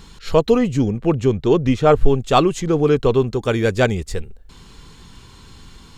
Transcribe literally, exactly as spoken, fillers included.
সতেরোই জুন পর্যন্ত দিশার ফোন চালু ছিল বলে তদন্তকারীরা জানিয়েছেন।